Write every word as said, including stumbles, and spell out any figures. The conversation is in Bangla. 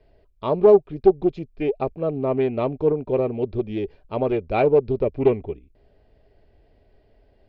আমরাও কৃতজ্ঞচিত্তে আপনার নামে নামকরণ করার মধ্য দিয়ে আমাদের দায়বদ্ধতা পূরণ করি।